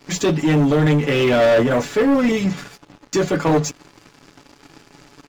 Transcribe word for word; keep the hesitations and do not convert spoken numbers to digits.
interested in learning a uh, you know fairly difficult